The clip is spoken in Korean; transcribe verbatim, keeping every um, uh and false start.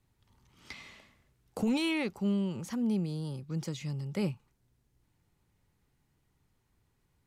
공일공삼 님이 문자 주셨는데